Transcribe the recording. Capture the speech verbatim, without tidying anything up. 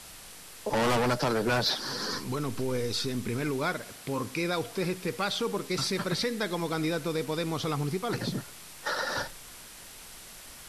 Hola, buenas tardes, Blas. Bueno, pues en primer lugar, ¿por qué da usted este paso? ¿Por qué se presenta como candidato de Podemos a las municipales?